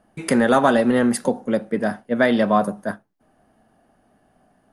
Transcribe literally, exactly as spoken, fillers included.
Kõik enne lavale minemist kokku leppida ja välja vaadata.